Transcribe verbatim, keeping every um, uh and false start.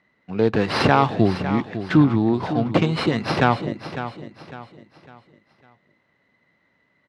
种类的虾虎鱼，诸如红天线虾虎。